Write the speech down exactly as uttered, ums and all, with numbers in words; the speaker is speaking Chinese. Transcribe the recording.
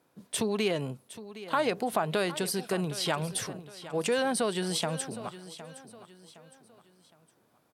初恋，他也不反对，就是跟你相处。我觉得那时候就是相处嘛。